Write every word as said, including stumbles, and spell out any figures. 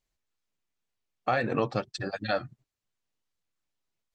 Aynen o tarz şeyler abi.